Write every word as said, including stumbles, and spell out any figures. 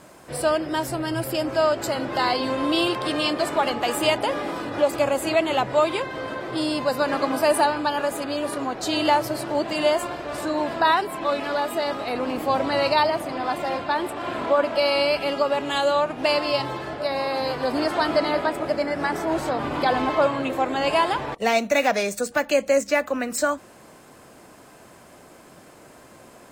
Son más o menos ciento ochenta y un mil quinientos cuarenta y siete los que reciben el apoyo y pues bueno, como ustedes saben, van a recibir su mochila, sus útiles, su pants. Hoy no va a ser el uniforme de gala, sino va a ser el pants, porque el gobernador ve bien que los niños puedan tener el pants porque tienen más uso que a lo mejor un uniforme de gala. La entrega de estos paquetes ya comenzó.